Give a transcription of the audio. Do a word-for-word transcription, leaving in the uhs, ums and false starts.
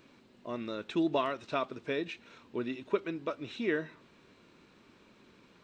on the toolbar at the top of the page, or the equipment button here